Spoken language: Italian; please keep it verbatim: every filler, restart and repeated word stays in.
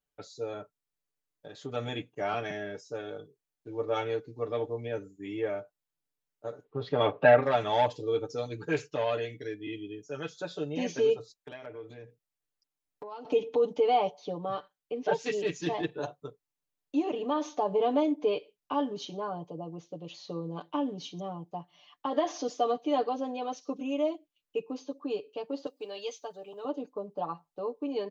eh, sudamericane, se, che, guardavo, che guardavo con mia zia, eh, come si chiama? Terra Nostra, dove facevano di quelle storie incredibili. Se non è successo niente, sì, sì. Questa sclera così. O anche il Ponte Vecchio, ma infatti ah, sì, sì, cioè, sì, esatto. Io rimasta veramente allucinata da questa persona, allucinata. Adesso stamattina cosa andiamo a scoprire? Che questo qui, che a questo qui non gli è stato rinnovato il contratto, quindi non